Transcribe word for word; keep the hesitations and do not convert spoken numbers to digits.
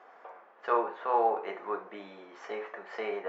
So, so it would be safe to say